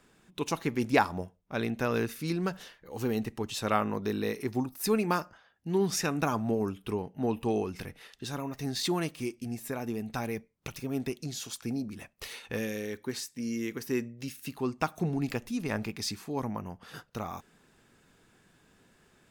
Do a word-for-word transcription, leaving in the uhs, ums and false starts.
tutto ciò che vediamo all'interno del film. Ovviamente poi ci saranno delle evoluzioni, ma non si andrà molto, molto oltre. Ci sarà una tensione che inizierà a diventare praticamente insostenibile. Eh, questi, queste difficoltà comunicative anche che si formano tra